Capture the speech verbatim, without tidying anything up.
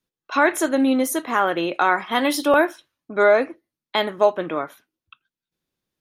Parts of the municipality are Hannersdorf, Burg, and Woppendorf.